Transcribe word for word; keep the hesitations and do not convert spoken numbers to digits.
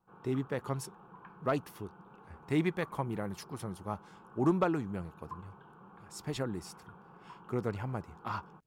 데이빗 베컴's right foot. 데이빗 베컴이라는 축구 선수가 오른발로 유명했거든요. 스페셜리스트로. 그러더니 한마디, 아